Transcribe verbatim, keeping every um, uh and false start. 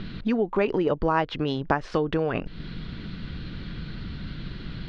You will greatly oblige me by so doing.